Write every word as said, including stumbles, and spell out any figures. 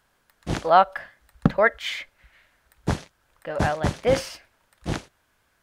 block, torch, go out like this.